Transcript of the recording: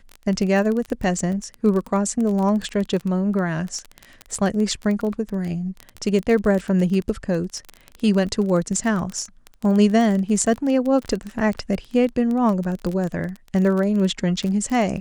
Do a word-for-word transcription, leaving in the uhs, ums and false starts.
and together with the peasants, who were crossing the long stretch of mown grass, slightly sprinkled with rain, to get their bread from the heap of coats, he went towards his house. Only then he suddenly awoke to the fact that he had been wrong about the weather, and the rain was drenching his hay.